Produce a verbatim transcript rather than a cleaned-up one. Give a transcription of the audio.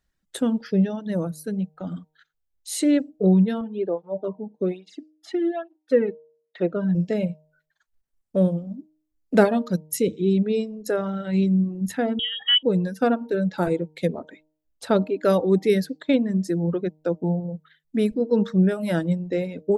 이천구 년에 왔으니까 십오 년이 넘어가고 거의 십칠 년째 돼 가는데 어 나랑 같이 이민자인 삶을 하고 있는 사람들은 다 이렇게 말해. 자기가 어디에 속해 있는지 모르겠다고. 미국은 분명히 아닌데 오